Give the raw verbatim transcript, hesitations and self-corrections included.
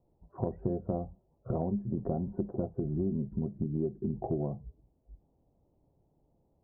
Frau Schäfer raunte die ganze Klasse wenig motiviert im Chor.